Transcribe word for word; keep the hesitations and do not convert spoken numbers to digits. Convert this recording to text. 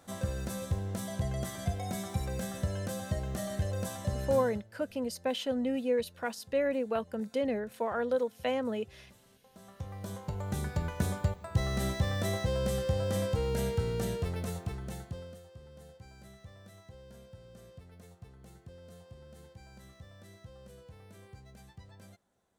Before and cooking a special New Year's prosperity welcome dinner for our little family.